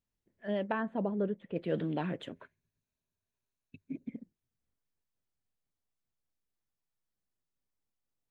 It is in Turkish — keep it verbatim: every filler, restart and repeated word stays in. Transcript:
Ee, ben sabahları tüketiyordum daha çok.